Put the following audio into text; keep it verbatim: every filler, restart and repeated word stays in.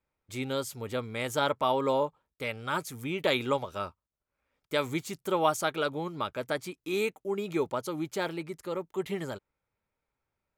जिनस म्हज्या मेजार पावलो तेन्नाच वीट आयिल्लो म्हाका. त्या विचित्र वासाक लागून म्हाका ताची एक उंडी घेवपाचो विचार लेगीत करप कठीण जालें.